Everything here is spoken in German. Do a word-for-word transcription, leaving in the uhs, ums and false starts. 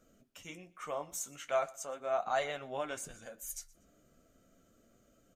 King Crimson-Schlagzeuger Ian Wallace ersetzt.